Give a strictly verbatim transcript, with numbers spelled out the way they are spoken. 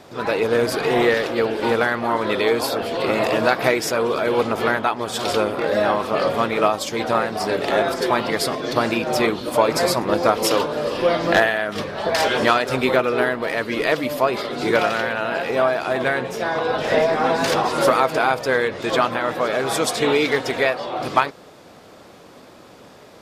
That you lose, you, you, you learn more when you lose. In, in that case, I, I wouldn't have learned that much because uh, you know I've, I've only lost three times out of twenty or something, twenty-two fights or something like that. So, um, you know, I think you got to learn with every every fight. You got to learn. And, you know, I, I learned for after after the John Howard fight. I was just too eager to get the bank.